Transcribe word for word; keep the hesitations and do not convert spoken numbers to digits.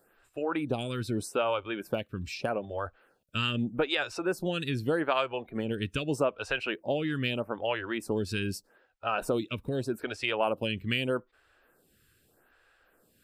forty dollars or so. I believe it's back from Shadowmoor. Um, but yeah, so this one is very valuable in Commander. It doubles up essentially all your mana from all your resources. Uh, so, of course, it's going to see a lot of play in Commander.